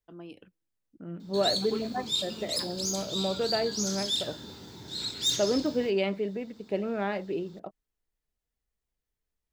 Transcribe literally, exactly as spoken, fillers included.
لما يقروا. مم. هو بالممارسة يعني الم- الموضوع ده عايز ممارسة أكتر. طب انتوا في يعني في البيت بتتكلمي معاه بإيه؟